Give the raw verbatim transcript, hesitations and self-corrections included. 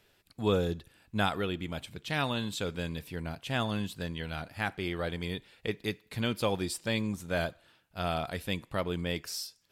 would not really be much of a challenge. So then if you're not challenged, then you're not happy, right? I mean, it, it, it connotes all these things that uh, I think probably makes